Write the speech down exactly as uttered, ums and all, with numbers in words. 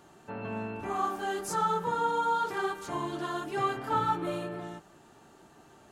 Prophets of old have told of your coming.